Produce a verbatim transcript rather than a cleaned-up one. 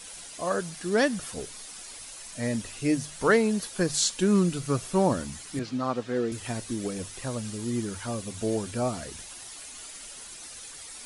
are dreadful, and his brains festooned the thorn is not a very happy way of telling the reader how the boar died.